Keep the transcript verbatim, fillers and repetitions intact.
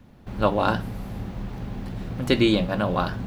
หรอวะมันจะดีอย่างนั้นเหรอวะ